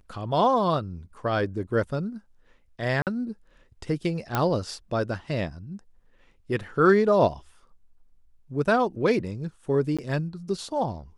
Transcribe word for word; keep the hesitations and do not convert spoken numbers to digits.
"Come on," cried the Gryphon, and, taking Alice by the hand, it hurried off, without waiting for the end of the song.